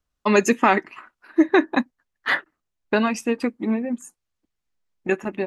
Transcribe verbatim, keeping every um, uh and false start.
Amacı farklı. Ben o işleri çok bilmediğim için. Ya tabii